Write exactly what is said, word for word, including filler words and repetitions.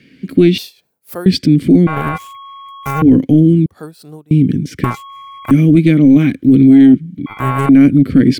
Vanquish, first and foremost, our own personal demons, because, y'all, we got a lot when we're, when we're not in Christ.